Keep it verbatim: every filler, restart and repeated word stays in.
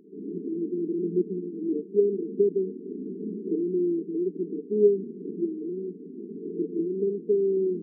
mucha admiración, respeto, queremos salir compartidos y además, personalmente